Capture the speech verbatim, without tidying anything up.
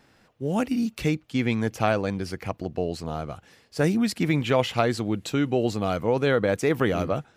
Why did he keep giving the tail enders a couple of balls and over? So he was giving Josh Hazlewood two balls and over, or thereabouts, every mm. over,